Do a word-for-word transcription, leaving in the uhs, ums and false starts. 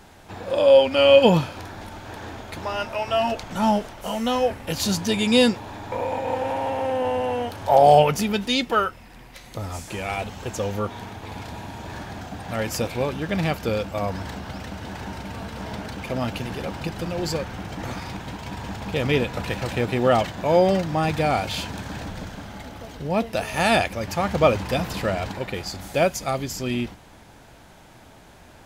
Oh no. Come on. Oh no. No. Oh no. It's just digging in. Oh, oh it's even deeper. Oh god. It's over. Alright, Seth. Well, you're going to have to... Um, come on. Can you get up? Get the nose up. Okay, I made it. Okay, okay, okay. We're out. Oh my gosh. What the heck? Like, talk about a death trap. Okay, so that's obviously...